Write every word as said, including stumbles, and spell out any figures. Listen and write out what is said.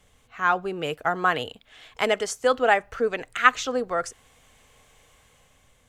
how we make our money. And if distilled what I've proven actually works,